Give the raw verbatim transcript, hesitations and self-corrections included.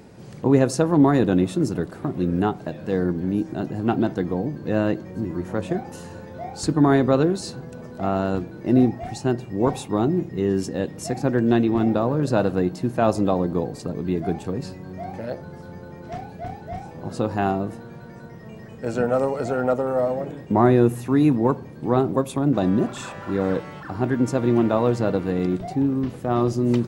Well, we have several Mario donations that are currently not at their meet, uh, have not met their goal. Uh, let me refresh here. Super Mario Brothers, uh, any percent warps run is at six hundred ninety-one dollars out of a two thousand dollar goal, so that would be a good choice. Okay. Also have. Is there another? Is there another uh, one? Mario three warp run, warps run by Mitch. We are at one hundred seventy-one dollars out of a two thousand